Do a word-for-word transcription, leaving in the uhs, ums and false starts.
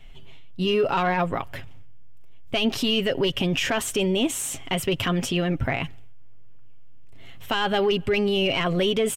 You are our rock. Thank you that we can trust in this as we come to you in prayer. Father, we bring you our leaders